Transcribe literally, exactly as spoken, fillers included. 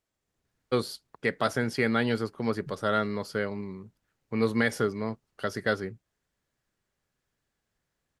Pues, que pasen cien años es como si pasaran, no sé, un, unos meses, ¿no? Casi, casi.